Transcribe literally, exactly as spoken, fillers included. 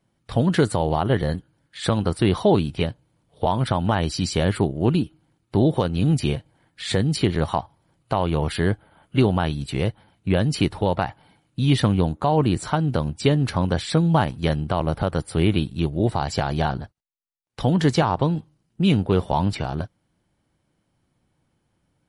同治走完了人生的最后一天，皇上脉息娴熟无力，独获凝结，神气日耗，到有时六脉已绝，元气脱败，医生用高丽参等煎成的生脉引到了他的嘴里，已无法下咽了。同治驾崩，命归黄泉了。